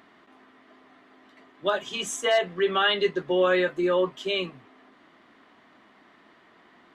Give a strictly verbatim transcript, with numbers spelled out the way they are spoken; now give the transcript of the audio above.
What he said reminded the boy of the old king.